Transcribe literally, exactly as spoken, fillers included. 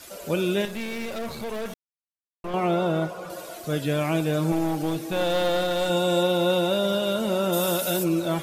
والذي أخرج المرعى فجعله غثاء